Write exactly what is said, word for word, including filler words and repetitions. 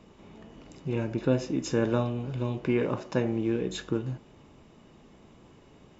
ya because it's a long long period of time you at school